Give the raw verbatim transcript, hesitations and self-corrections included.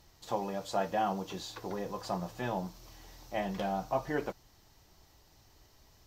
It's totally upside down, which is the way it looks on the film. And uh, up here at the